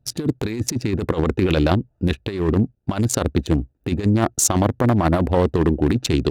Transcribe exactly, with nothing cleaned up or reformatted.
Sister Thresia ചെയ്ത പ്രവൃത്തികളെല്ലാം നിഷ്ഠയോടും മനസ്സർപ്പിച്ചും തികഞ്ഞ സമർപ്പണ മനോഭാവത്തോടും കൂടി ചെയ്തു.